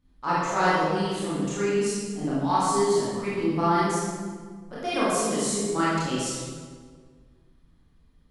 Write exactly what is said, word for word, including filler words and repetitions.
I've tried the leaves from the trees, and the mosses and the creeping vines, but they don't seem to suit my taste.